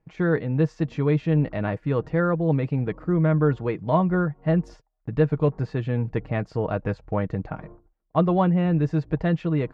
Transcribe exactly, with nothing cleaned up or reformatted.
in this situation, and I feel terrible making the crew members wait longer, hence the difficult decision to cancel at this point in time. On the one hand, this is potentially a